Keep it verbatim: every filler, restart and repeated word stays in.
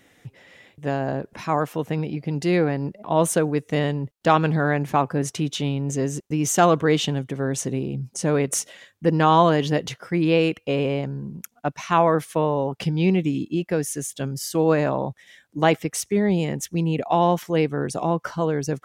the powerful thing that you can do. And also within Damanhur and Falco's teachings is the celebration of diversity. So it's the knowledge that to create a, a powerful community, ecosystem, soil, life experience, we need all flavors, all colors of